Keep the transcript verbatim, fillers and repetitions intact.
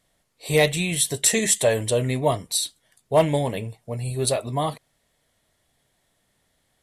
He had used the two stones only once, one morning when he was at the market.